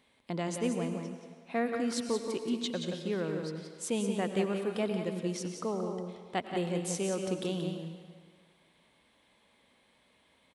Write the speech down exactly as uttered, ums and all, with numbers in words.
And as they went, Heracles spoke to each of the heroes, saying that they were forgetting the fleece of gold that they had sailed to gain.